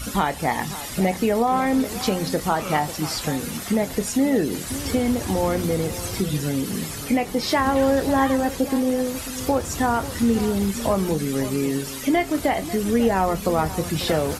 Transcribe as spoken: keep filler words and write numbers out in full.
podcast. Connect the alarm, change the podcast you stream. Connect the snooze, ten more minutes to dream. Connect the shower, lather up with the news, sports talk, comedians, or movie reviews. Connect with that three-hour philosophy show,